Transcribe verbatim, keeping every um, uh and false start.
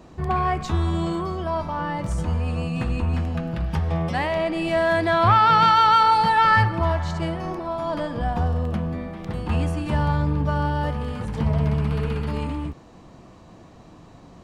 My true love I've seen, many an hour I've watched him all alone. He's young but he's dead.